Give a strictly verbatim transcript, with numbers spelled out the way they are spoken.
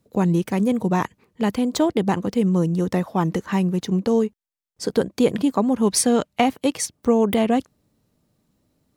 Quản lý cá nhân của bạn là then chốt để bạn có thể mở nhiều tài khoản thực hành với chúng tôi. Sự thuận tiện khi có một hộp sơ ép ích Pro Direct.